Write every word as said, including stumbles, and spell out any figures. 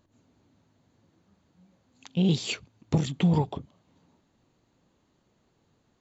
эй придурок